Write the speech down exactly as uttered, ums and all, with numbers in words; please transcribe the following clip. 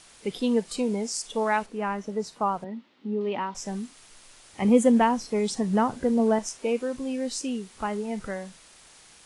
The king of Tunis tore out the eyes of his father, Muley Assem, and his ambassadors have not been the less favourably received by the emperor.